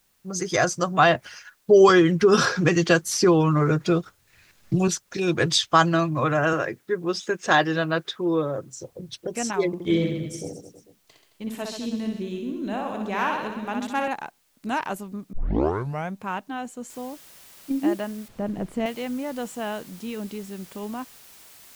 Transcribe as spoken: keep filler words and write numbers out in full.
muss ich erst noch mal holen durch Meditation oder durch Muskelentspannung oder bewusste Zeit in der Natur und, so, und spazieren Genau. gehen. So. In verschiedenen Wegen, ne? Und ja, manchmal, ne, also mit meinem Partner ist es so, äh, dann, dann erzählt er mir, dass er die und die Symptome